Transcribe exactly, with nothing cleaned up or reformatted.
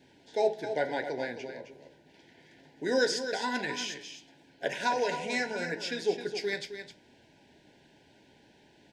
sculpted by Michelangelo. We were astonished at how a hammer and a chisel could transform